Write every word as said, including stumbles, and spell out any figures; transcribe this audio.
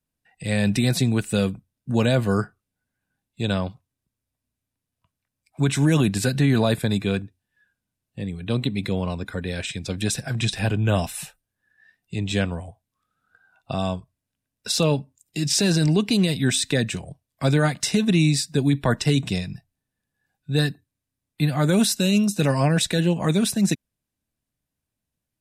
and Dancing with the Whatever, you know, which really, does that do your life any good? Anyway, don't get me going on the Kardashians. I've just, I've just had enough in general. Um, so it says, in looking at your schedule, are there activities that we partake in that, you know, are those things that are on our schedule? Are those things that